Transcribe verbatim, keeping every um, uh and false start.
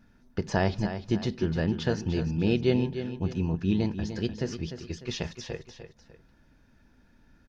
bezeichnet Digital Ventures neben Medien und Immobilien als drittes wichtiges Geschäftsfeld.